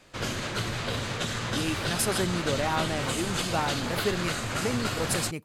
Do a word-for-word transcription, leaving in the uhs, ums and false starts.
Jejich nasazení do reálného využívání ve firmě není procesně